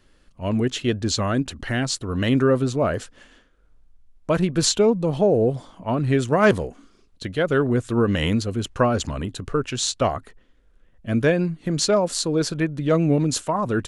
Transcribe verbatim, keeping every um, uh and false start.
on which he had designed to pass the remainder of his life, but he bestowed the whole on his rival, together with the remains of his prize money to purchase stock, and then himself solicited the young woman's father